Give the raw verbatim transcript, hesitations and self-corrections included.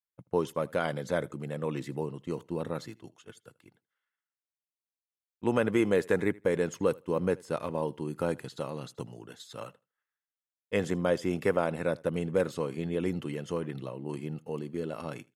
pois vaikka äänen särkyminen olisi voinut johtua rasituksestakin. Lumen viimeisten rippeiden sulettua metsä avautui kaikessa alastomuudessaan. Ensimmäisiin kevään herättämiin versoihin ja lintujen soidinlauluihin oli vielä aikaa.